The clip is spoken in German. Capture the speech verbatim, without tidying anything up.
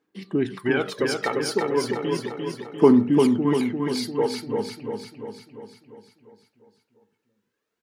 Ich durchquert das ganze Ruhrgebiet von Duisburg bis Dortmund.